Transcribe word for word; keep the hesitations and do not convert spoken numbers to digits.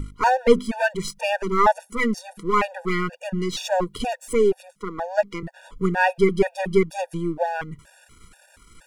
I'll make you understand that all the friends you've whined around in this show can't save you from a licking when I give, give, give, give, give you one.